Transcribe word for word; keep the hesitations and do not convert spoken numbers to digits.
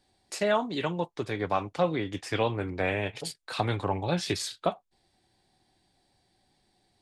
체험 이런 것도 되게 많다고 얘기 들었는데 가면 그런 거 할 수 있을까?